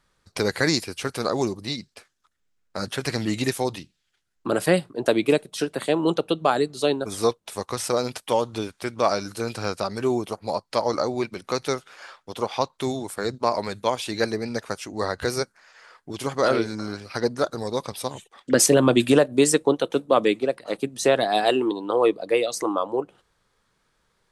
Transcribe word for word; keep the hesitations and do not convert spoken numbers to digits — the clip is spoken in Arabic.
تبقى كاريت التيشيرت من اول وجديد. انا التيشيرت كان بيجي لي فاضي. ما انا فاهم، انت بيجي لك التيشيرت خام وانت بتطبع عليه الديزاين نفسه. بالظبط، فالقصه بقى ان انت بتقعد تطبع اللي انت هتعمله وتروح مقطعه الاول بالكتر، وتروح حاطه فيطبع او ما يطبعش يجلي منك فتشوف وهكذا، وتروح بقى ايوه، للحاجات دي. لا الموضوع كان صعب. بس لما بيجي لك بيزك وانت بتطبع بيجي لك اكيد بسعر اقل من ان هو يبقى جاي اصلا معمول.